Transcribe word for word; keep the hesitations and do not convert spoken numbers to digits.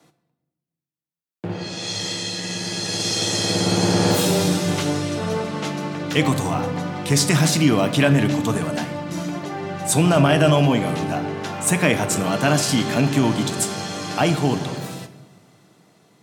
エコとは決して走りを諦めることではない。そんな前田の思いが生んだ世界初の新しい環境技術 アイホールド。